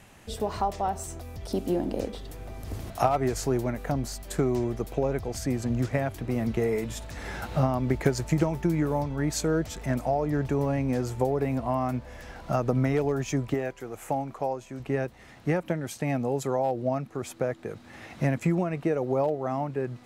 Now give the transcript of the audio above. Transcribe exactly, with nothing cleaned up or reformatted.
which will help us keep you engaged. Obviously, when it comes to the political season, you have to be engaged um, because if you don't do your own research and all you're doing is voting on uh, the mailers you get or the phone calls you get, you have to understand those are all one perspective. And if you want to get a well-rounded